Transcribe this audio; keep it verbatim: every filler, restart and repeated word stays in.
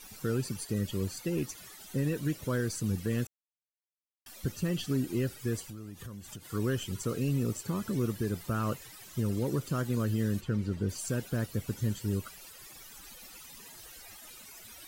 fairly substantial estates, and it requires some advancement, potentially, if this really comes to fruition. So, Amy, let's talk a little bit about, you know, what we're talking about here in terms of the setback that potentially occurs.